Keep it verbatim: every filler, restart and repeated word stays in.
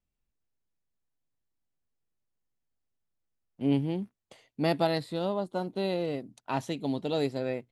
Ujú. Me pareció bastante así, como tú lo dices, de